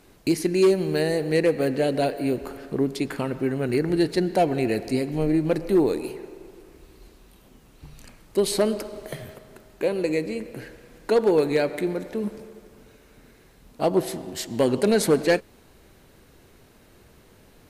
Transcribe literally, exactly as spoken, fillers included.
इसलिए मैं मेरे पर ज़्यादा ये रुचि खान पीन में नहीं, मुझे चिंता बनी रहती है कि मेरी मृत्यु होगी। तो संत कहने लगे जी कब होगी आपकी मृत्यु? अब उस भक्त ने सोचा